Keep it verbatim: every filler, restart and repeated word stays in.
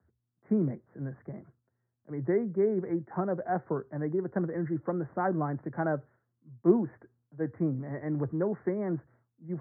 teammates in this game. I mean, they gave a ton of effort and they gave a ton of energy from the sidelines to kind of boost the team. And, and with no fans, you